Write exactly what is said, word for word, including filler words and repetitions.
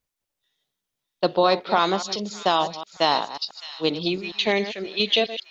The boy promised himself that, when he returned from Egypt,